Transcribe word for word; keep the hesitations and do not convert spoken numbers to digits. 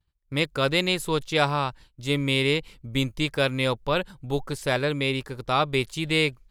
में कदें नेईं सोचेआ हा जे मेरे विनती करने उप्पर बुकसैल्लर मेरी इक कताब बेची देग!